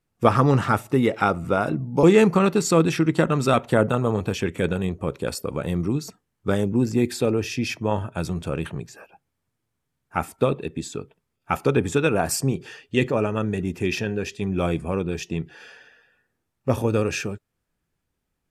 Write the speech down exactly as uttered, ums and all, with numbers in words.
و همون هفته اول با یه امکانات ساده شروع کردم ضبط کردن و منتشر کردن این پادکست ها و امروز و امروز یک سال و شیش ماه از اون تاریخ میگذره. هفتاد اپیزود هفتاد اپیزود رسمی. یک عالم هم مدیتیشن داشتیم، لایو ها رو داشتیم و خدا رو شکر